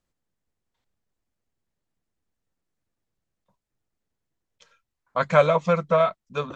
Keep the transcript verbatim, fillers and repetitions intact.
Acá la oferta de,